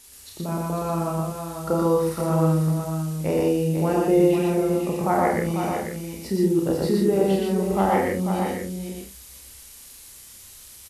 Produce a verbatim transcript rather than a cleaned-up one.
My mom goes from a one bedroom apartment to a two bedroom apartment.